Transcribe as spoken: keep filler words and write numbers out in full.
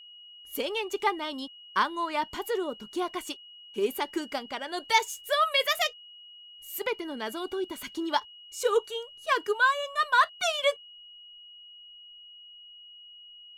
制限時間内に暗号やパズルを解き明かし、閉鎖空間からの脱出を目指せ。すべての謎を解いた先には賞金ひゃくまんえんが待っている。